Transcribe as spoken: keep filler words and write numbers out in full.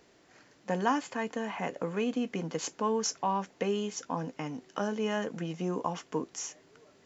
the last title had already been disposed of based on an earlier review of books